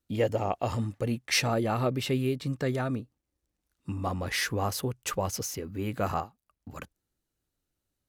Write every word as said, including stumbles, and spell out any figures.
यदा अहं परीक्षायाः विषये चिन्तयामि, मम श्वासोच्छ्वासस्य वेगः वर्धते।